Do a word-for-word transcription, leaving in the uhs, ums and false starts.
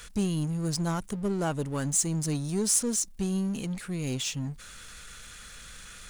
being who is not the beloved one seems a useless being in creation.